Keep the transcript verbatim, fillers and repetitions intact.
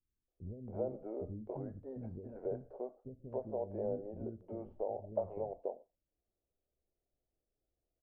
vingt-deux rue Yves Sylvestre, soixante et un mille deux cents Argentan.